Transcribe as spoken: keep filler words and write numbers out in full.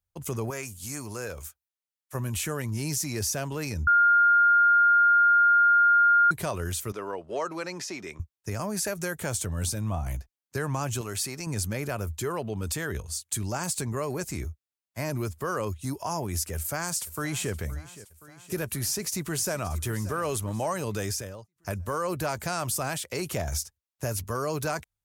for the way you live. From ensuring easy assembly and colors for their award-winning seating, they always have their customers in mind. Their modular seating is made out of durable materials to last and grow with you. And with Burrow, you always get fast, free shipping. Get up to sixty percent off during Burrow's Memorial Day sale at burrow.com slash ACAST. That's burrow dot com.